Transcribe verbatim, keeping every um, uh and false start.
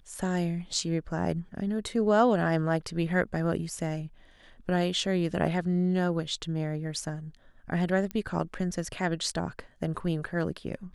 "Sire," she replied, "I know too well what I am like to be hurt by what you say, but I assure you that I have no wish to marry your son. I had rather be called Princess Cabbage Stalk than Queen Curlicue."